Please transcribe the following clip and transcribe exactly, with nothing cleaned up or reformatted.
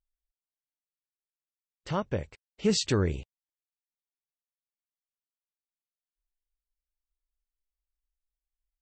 History.